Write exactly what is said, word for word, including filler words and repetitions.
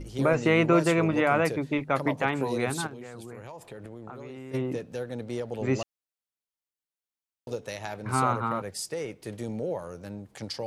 here in बस the यही दो U S, जगह we're मुझे याद looking है to क्योंकि come काफ़ी up with टाइम हो गया creative ना गए solutions हुए। for healthcare. Do we really think अभी that they're going to be able to रिस that they have in the हाँ, हाँ। autocratic state to do more than control